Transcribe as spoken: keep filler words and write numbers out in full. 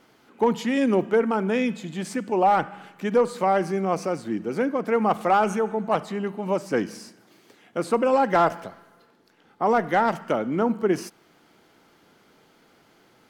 contínuo, permanente, discipular que Deus faz em nossas vidas. Eu encontrei uma frase e eu compartilho com vocês. É sobre a lagarta. A lagarta não precisa